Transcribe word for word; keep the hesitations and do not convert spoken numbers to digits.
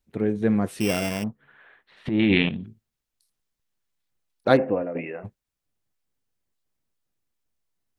Pero es demasiado. Sí, hay toda la vida.